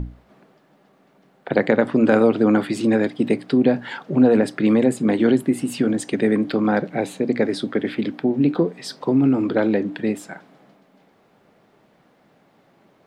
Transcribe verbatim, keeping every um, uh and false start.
Para cada fundador de una oficina de arquitectura, una de las primeras y mayores decisiones que deben tomar acerca de su perfil público es cómo nombrar la empresa.